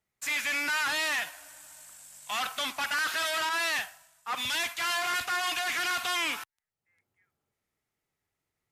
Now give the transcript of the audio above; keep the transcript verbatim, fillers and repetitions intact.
जिंदा है और तुम पटाखे उड़ाए, अब मैं क्या उड़ाता हूं देखना तुम।